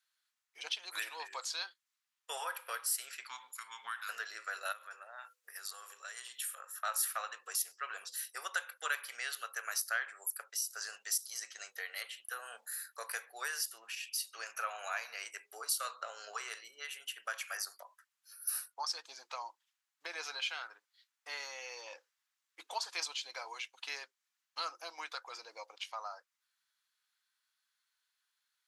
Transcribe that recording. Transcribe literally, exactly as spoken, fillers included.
Eu já te ligo Beleza. de novo, pode ser? Pode, pode sim, fico, fico aguardando ali, vai lá, vai lá, resolve lá e a gente fala, se fala depois, sem problemas. Eu vou estar por aqui mesmo até mais tarde, vou ficar fazendo pesquisa aqui na internet, então qualquer coisa, se tu, se tu entrar online aí depois, só dá um oi ali e a gente bate mais um papo. Com certeza, então. Beleza, Alexandre. É... E com certeza vou te ligar hoje, porque, mano, é muita coisa legal pra te falar.